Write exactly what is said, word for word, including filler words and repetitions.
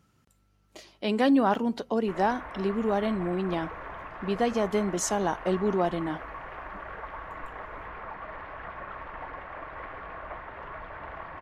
Engainu arrunt hori da liburuaren muina, bidaia den bezala helburuarena.